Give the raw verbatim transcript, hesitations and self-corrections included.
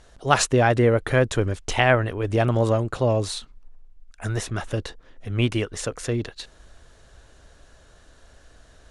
At last the idea occurred to him of tearing it with the animal's own claws, and this method immediately succeeded.